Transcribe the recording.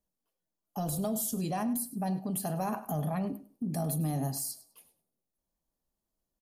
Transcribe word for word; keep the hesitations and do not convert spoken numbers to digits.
Els nous sobirans van conservar el rang dels medes.